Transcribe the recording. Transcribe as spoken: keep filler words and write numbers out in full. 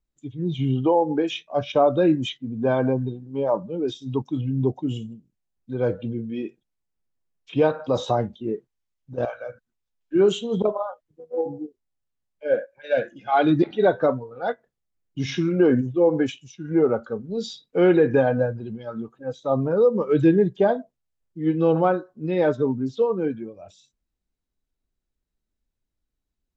teklifiniz yüzde on beş aşağıdaymış gibi değerlendirilmeye alınıyor ve siz dokuz bin dokuz yüz lira gibi bir fiyatla sanki değerlendiriyorsunuz ama evet, yani ihaledeki rakam olarak düşürülüyor. yüzde on beş düşürülüyor rakamınız. Öyle değerlendirmeye alıyor, kıyaslanmaya alıyor ama ödenirken normal ne yazıldıysa onu ödüyorlar.